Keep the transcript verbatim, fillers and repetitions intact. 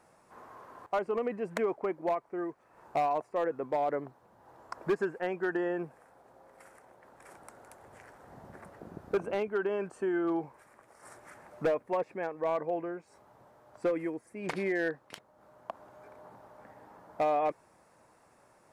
Alright, so let me just do a quick walkthrough. Uh, I'll start at the bottom. This is anchored in. It's anchored into the flush mount rod holders. So you'll see here, uh,